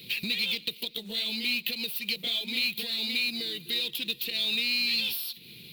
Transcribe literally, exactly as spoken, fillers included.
Nigga, get the fuck around me. Come and see about me. Crown me, Maryville to the townies.